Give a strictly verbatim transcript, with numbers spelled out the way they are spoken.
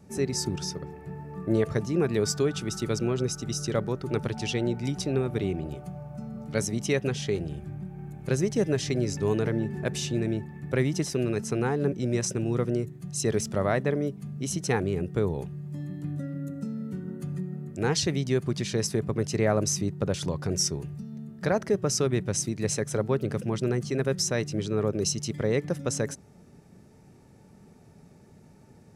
ресурсов. Необходимо для устойчивости и возможности вести работу на протяжении длительного времени. Развитие отношений. Развитие отношений с донорами, общинами, правительством на национальном и местном уровне, сервис-провайдерами и сетями эн пэ о. Наше видео-путешествие по материалам свит подошло к концу. Краткое пособие по свит для секс-работников можно найти на веб-сайте международной сети проектов по секс